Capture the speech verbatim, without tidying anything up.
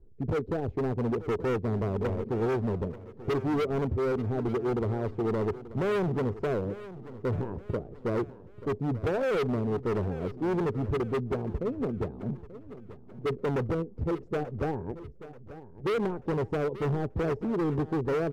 If you pay cash, you're not going to get foreclosed on by a bank because there is no bank. But if you were unemployed and had to get rid of the house or whatever, no one's going to sell it for half price, right? If you borrowed money for the house, even if you put a big down payment down, and the bank takes that back, they're not going to sell it for half price either because they have